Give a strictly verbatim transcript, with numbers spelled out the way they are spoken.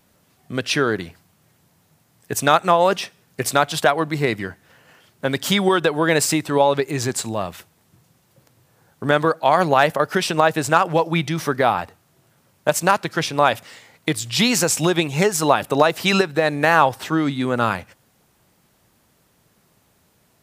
maturity. It's not knowledge. It's not just outward behavior. And the key word that we're going to see through all of it is it's love. Remember, our life, our Christian life is not what we do for God. That's not the Christian life. It's Jesus living his life, the life he lived then now through you and I.